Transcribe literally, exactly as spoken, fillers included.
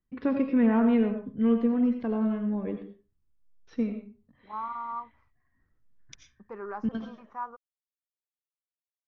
TikTok es que me da miedo. No lo tengo ni instalado en el móvil. Sí. Wow. Pero lo has No, utilizado